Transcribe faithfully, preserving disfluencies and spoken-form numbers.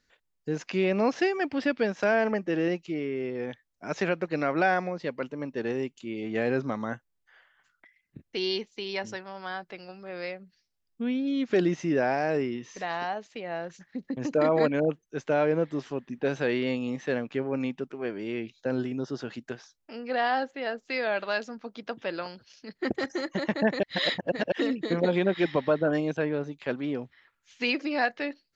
Es que no sé, me puse a pensar, me enteré de que hace rato que no hablamos y aparte me enteré de que ya eres mamá. Sí, sí, ya soy mamá, tengo un bebé. Uy, felicidades. Gracias. Estaba bonito, estaba viendo tus fotitas ahí en Instagram, qué bonito tu bebé, tan lindos sus ojitos. Gracias, sí, verdad, es un poquito pelón. Me imagino que el papá también es algo así calvillo. Sí, fíjate.